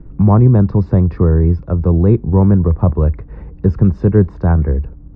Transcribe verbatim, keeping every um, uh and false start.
Monumental sanctuaries of the late Roman Republic is considered standard.